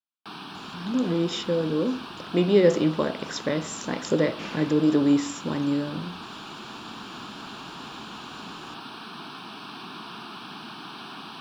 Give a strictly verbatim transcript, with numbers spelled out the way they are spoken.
I'm not really sure though. Maybe I just aim for like express like so that I don't need to waste one year.